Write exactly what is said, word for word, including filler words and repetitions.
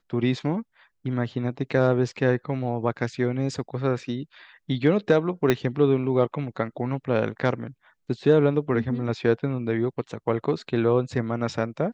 turismo, imagínate cada vez que hay como vacaciones o cosas así, y yo no te hablo, por ejemplo, de un lugar como Cancún o Playa del Carmen, te estoy hablando, por ejemplo, en Ujú. la ciudad en donde vivo, Coatzacoalcos, que luego en Semana Santa